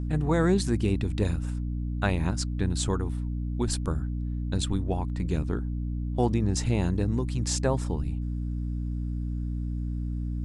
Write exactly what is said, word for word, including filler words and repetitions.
"And where is the gate of death?" I asked in a sort of whisper as we walked together, holding his hand and looking stealthily.